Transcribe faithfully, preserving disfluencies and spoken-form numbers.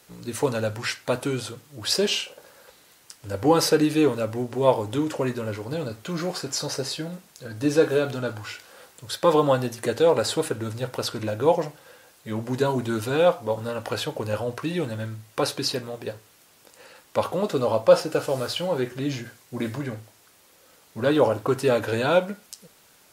des fois on a la bouche pâteuse ou sèche, on a beau insaliver, on a beau boire deux ou trois litres dans la journée, on a toujours cette sensation désagréable dans la bouche. Donc c'est pas vraiment un indicateur, la soif elle doit venir presque de la gorge, et au bout d'un ou deux verres, bah, on a l'impression qu'on est rempli, on n'est même pas spécialement bien. Par contre, on n'aura pas cette information avec les jus ou les bouillons, où là il y aura le côté agréable,